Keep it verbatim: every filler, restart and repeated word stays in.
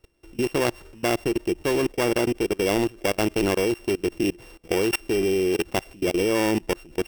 y eso va, va a hacer que todo el cuadrante, lo que llamamos el cuadrante noroeste, es decir, oeste de Castilla y León, por supuesto